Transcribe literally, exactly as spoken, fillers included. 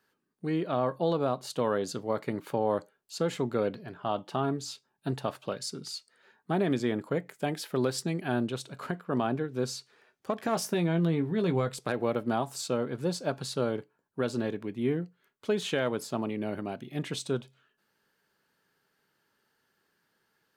We are all about stories of working for social good in hard times and tough places. My name is Ian Quick. Thanks for listening, and just a quick reminder, this podcast thing only really works by word of mouth, so if this episode resonated with you, please share with someone you know who might be interested.